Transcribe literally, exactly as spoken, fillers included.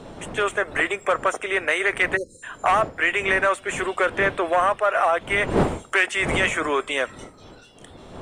उसने breeding purpose के लिए नहीं रखे थे, आप ब्रीडिंग लेना उस पर शुरू करते हैं तो वहां पर आके पेचीदगियां शुरू होती हैं।